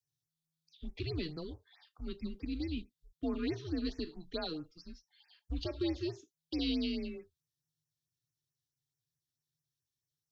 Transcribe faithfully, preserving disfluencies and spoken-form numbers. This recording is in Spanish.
un crimen, ¿no? Cometió un crimen y por eso debe ser juzgado. Entonces, muchas veces eh,